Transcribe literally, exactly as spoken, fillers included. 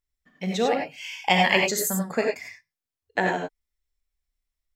enjoy. And I just some quick uh,